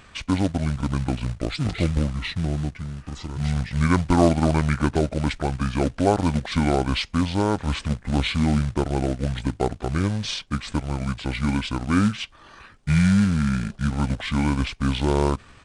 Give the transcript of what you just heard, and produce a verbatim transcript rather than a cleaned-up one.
Després o per l'increment dels impostos? Com vulguis, no, no tinc preferència. Anirem per ordre una mica tal com es planteja el pla, reducció de la despesa, reestructuració interna d'alguns departaments, externalització de serveis i, i reducció de despesa